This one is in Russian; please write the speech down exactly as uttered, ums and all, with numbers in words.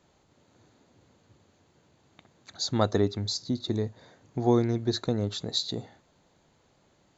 смотреть мстители войны бесконечности